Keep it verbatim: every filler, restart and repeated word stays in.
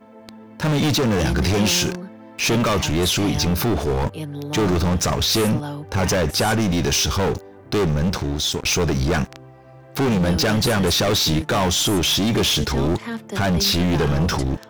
他们遇见了两个天使，宣告主耶稣已经复活，就如同早先他在加利利的时候对门徒所说的一样。妇女们将这样的消息告诉十一个使徒和其余的门徒，